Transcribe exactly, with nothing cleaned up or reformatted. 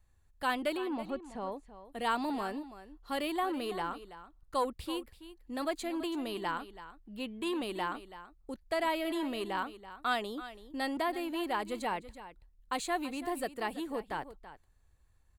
कांडली महोत्सव, राममन, हरेला मेला, कौठीग, नवचंडी मेला, गिड्डी मेला, उत्तरायणी मेला आणि नंदादेवी राजजाट अशा विविध जत्राही होतात.